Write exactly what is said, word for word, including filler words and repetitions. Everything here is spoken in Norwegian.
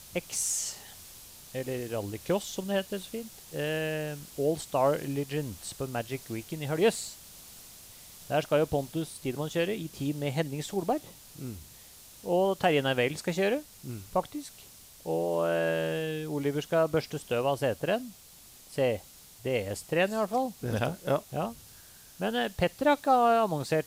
X, eller Rallycross som det heter så fint, eh, All Star Legends på Magic Weekend i Høljes. Der skal jo Pontus Tidemann kjøre i team med Henning Solberg. Mm. Og Terje Nervel skal kjøre, mm. faktisk. Og eh, Oliver skal børste støv av C tre-en. C D S tre-en i hvert fall. Ja, ja. ja. Men eh, Petter har ikke annonsert